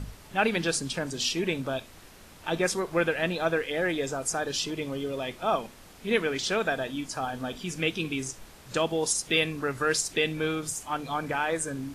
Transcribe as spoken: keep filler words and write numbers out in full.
not even just in terms of shooting, but I guess were, were there any other areas outside of shooting where you were like, oh, he didn't really show that at Utah, and like he's making these double spin, reverse spin moves on, on guys, and